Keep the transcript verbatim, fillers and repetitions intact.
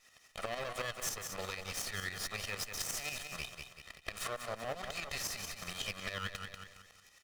But all of that, says Mulaney seriously, has deceived me. And from the moment he deceived me, he married me.